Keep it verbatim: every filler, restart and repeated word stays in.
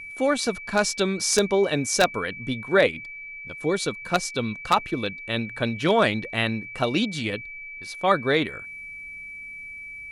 Force of custom simple and separate be great. The force of custom copulate and conjoined and collegiate is far greater.